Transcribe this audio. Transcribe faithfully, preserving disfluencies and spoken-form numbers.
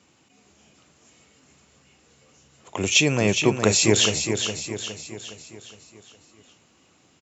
включи на ютуб кассирши